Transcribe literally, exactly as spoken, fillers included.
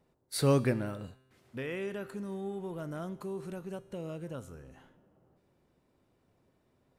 そうかな。米楽の応募が難攻不落だったわけだぜ。